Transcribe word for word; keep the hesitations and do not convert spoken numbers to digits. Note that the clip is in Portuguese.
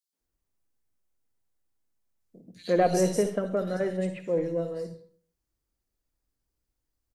Ele abriu exceção pra nós, né? Tipo, ajudar nós.